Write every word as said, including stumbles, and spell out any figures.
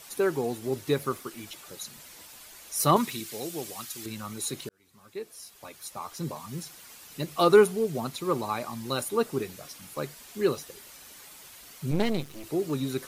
their goals will differ for each person. Some people will want to lean on the securities markets, like stocks and bonds, and others will want to rely on less liquid investments, like real estate. Many people will use a